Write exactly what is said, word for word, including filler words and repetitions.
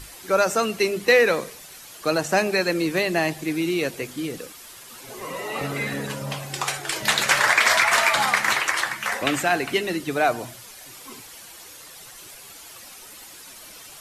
Corazón tintero, con la sangre de mis venas escribiría te quiero. González, ¿quién me ha dicho bravo?